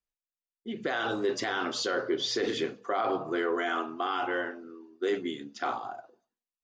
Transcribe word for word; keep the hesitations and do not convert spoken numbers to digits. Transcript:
He founded the town of Circumcision, probably around modern Libyan times.